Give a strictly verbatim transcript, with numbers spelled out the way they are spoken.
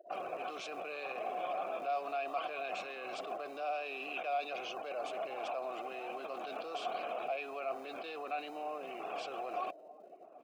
Tú siempre da una imagen estupenda y, y cada año se supera, así que estamos muy, muy contentos. Hay buen ambiente, buen ánimo y eso es bueno.